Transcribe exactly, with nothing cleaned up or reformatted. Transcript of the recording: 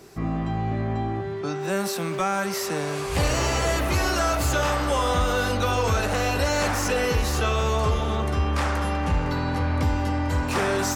But then somebody said, if you love someone, go ahead and say so.